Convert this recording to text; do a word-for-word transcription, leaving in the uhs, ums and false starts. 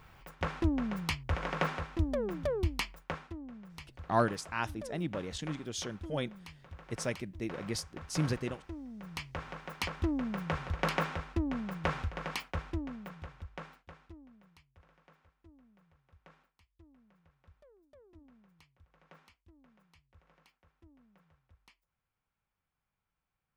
Artists, athletes, anybody, as soon as you get to a certain point, it's like, it, they, I guess it seems like they don't.